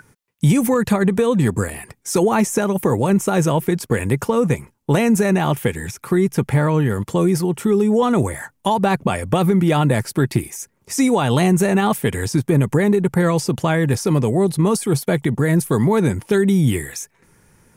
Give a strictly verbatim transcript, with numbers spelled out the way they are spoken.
You've worked hard to build your brand, so why settle for one-size-all-fits branded clothing? Lands' End Outfitters creates apparel your employees will truly want to wear, all backed by above-and-beyond expertise. See why Lands' End Outfitters has been a branded apparel supplier to some of the world's most respected brands for more than thirty years.